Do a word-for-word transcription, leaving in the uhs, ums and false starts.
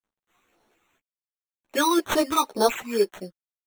Ты лучший друг на свете.